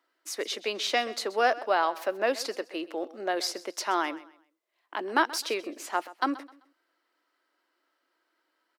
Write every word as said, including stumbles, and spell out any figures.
which have been shown to work well for most of the people most of the time. And MAP students have amp